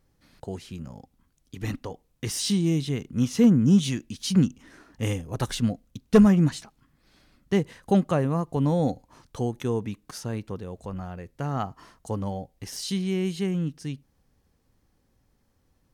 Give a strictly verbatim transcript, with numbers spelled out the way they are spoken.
コーヒーのイベント エスシーエージェーにせんにじゅういち に、えー、私も行ってまいりました。で今回はこの東京ビッグサイトで行われたこの エスシーエージェー について